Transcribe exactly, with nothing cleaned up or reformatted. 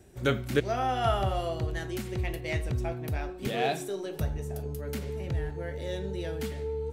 The, the Whoa! Now these are the kind of bands I'm talking about. People yeah. still live like this out in Brooklyn. Hey man, we're in the ocean.